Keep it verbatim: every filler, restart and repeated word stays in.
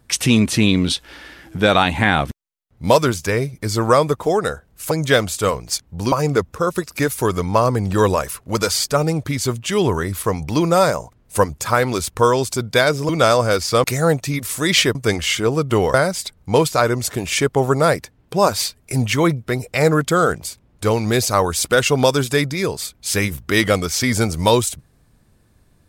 sixteen teams that I have. Mother's Day is around the corner. Find Gemstones. Find the perfect gift for the mom in your life with a stunning piece of jewelry from Blue Nile. From timeless pearls to dazzling, Blue Nile has some guaranteed free shipping she'll adore. Fast, most items can ship overnight. Plus, enjoy shipping and returns. Don't miss our special Mother's Day deals. Save big on the season's most